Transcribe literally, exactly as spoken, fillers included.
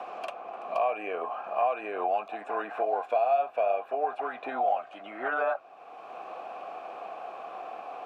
Audio, audio, one, two, three, four, five, five, four, three, two, one. Can you hear that?